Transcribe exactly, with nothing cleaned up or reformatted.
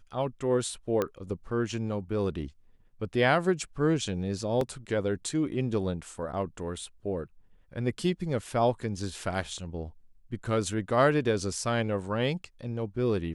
outdoor sport of the Persian nobility, but the average Persian is altogether too indolent for outdoor sport, and the keeping of falcons is fashionable, because regarded as a sign of rank and nobility